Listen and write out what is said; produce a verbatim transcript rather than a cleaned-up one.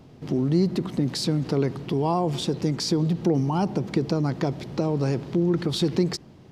Político tem que ser um intelectual, você tem que ser um diplomata, porque está na capital da República, você tem que